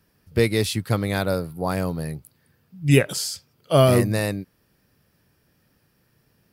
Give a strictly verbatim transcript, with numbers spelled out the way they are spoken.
big issue coming out of Wyoming. Yes. Uh, and then